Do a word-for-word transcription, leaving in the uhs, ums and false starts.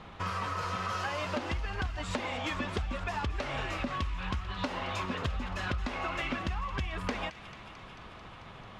I ain't believing all the shit you've been talking about me. Don't even know me and singing.